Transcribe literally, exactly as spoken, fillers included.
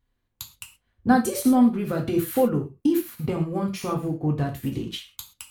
na dis long river dey follow if dem wan travel go dat village